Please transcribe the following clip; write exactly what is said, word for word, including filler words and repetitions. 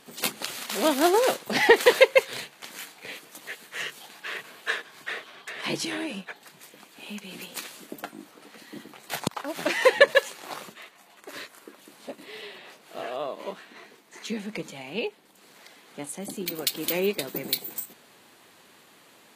Well, hello. Hi, Joey. Hey, baby. Oh. Oh. Did you have a good day? Yes, I see you, Wookie. There you go, baby.